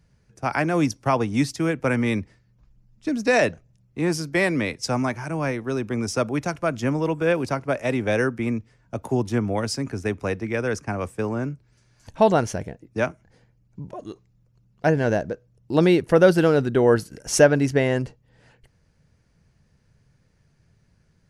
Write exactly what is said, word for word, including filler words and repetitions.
I know he's probably used to it, but I mean, Jim's dead. He was his bandmate. So I'm like, how do I really bring this up? But we talked about Jim a little bit. We talked about Eddie Vedder being a cool Jim Morrison because they played together as kind of a fill-in. Hold on a second. Yeah. I didn't know that, but let me, for those that don't know the Doors, seventies band.